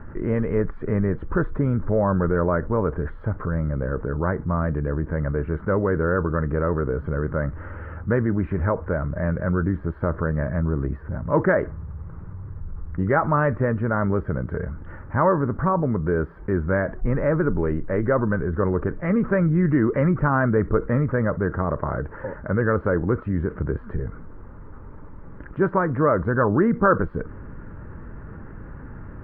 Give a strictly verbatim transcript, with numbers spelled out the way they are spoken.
in its in its pristine form, where they're like, well, if they're suffering and they're of their right mind and everything, and there's just no way they're ever going to get over this and everything, maybe we should help them and, and reduce the suffering and, and release them. Okay, you got my attention, I'm listening to you. However, the problem with this is that inevitably a government is going to look at anything you do anytime they put anything up there codified, and they're going to say, well, let's use it for this too. Just like drugs, they're going to repurpose it.